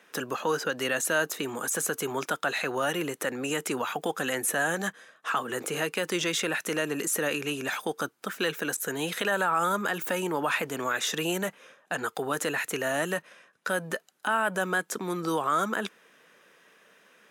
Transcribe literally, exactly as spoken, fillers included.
البحوث والدراسات في مؤسسة ملتقى الحوار للتنمية وحقوق الإنسان حول انتهاكات جيش الاحتلال الإسرائيلي لحقوق الطفل الفلسطيني خلال عام ألفين وواحد وعشرين أن قوات الاحتلال قد أعدمت منذ عام